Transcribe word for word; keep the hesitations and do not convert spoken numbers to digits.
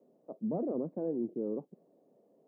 بره مثلا انت لو رحت